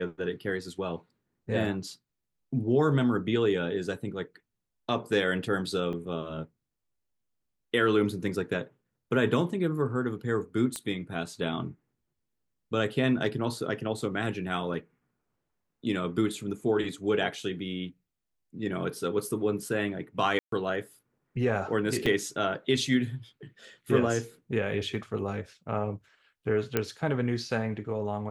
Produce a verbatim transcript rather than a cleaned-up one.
that it carries as well. Yeah. And war memorabilia is, I think, like up there in terms of uh, heirlooms and things like that. But I don't think I've ever heard of a pair of boots being passed down. But I can, I can also, I can also imagine how, like, you know, boots from the forties would actually be, you know, it's uh, what's the one saying, like, buy it for life. Yeah. Or in this it, case, uh, issued for yes. life. Yeah, issued for life. Um, there's there's kind of a new saying to go along with